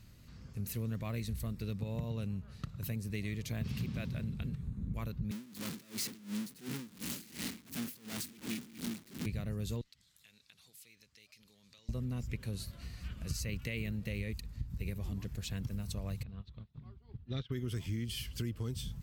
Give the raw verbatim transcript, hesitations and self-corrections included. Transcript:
them throwing their bodies in front of the ball and the things that they do to try and keep that, and, and what it means, what Derry City means to them. I think last week we, we got a result, and, and hopefully that they can go and build on that, because as I say, day in, day out, they give one hundred percent, and that's all I can ask of them. Last week was a huge three points.